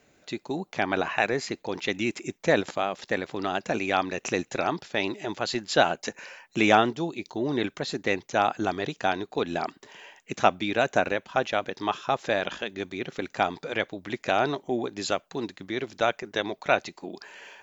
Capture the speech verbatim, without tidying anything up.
Politiku Kamala Harris ikkonċediet it-telfa f'telefonata li għamlet lil Trump fejn enfasizzat li għandu jkun il-President tal-Amerikani kollha. It-tħabbira tar-rebħa ġabet magħha ferħ kbir fil-kamp Repubblikan u diżappunt kbir f'dak Demokratiku.